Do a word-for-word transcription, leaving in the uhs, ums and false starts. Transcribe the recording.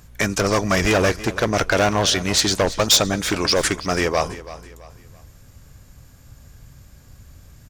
entre dogma i dialèctica marcaran els inicis del pensament filosòfic medieval.